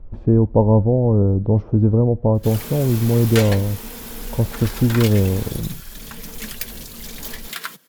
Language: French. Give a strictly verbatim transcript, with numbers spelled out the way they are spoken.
fait auparavant, euh, dont je faisais vraiment pas attention, ils m'ont aidé à construire plusieurs, euh,